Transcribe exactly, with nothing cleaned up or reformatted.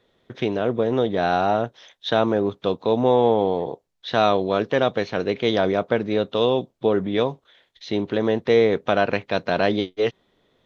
Al final, bueno, ya, o sea, me gustó cómo, o sea, Walter, a pesar de que ya había perdido todo, volvió simplemente para rescatar a Jesse.